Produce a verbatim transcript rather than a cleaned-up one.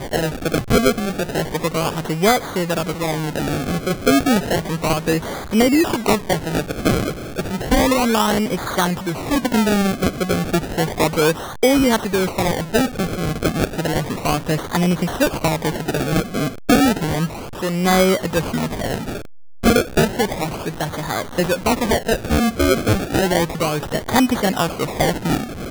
the position of the festival about how to work through that other wrong with them, and for thinking of certain parties, and maybe you should get better at it. It's entirely online, it's going to be super convenient for them to schedule. All you have to do is follow a basic instruction for the lesson practice, and then you can switch parties to them for no additional terms. Also test with BetterHelp. So that BetterHelp, so they provide ten percent off your first month.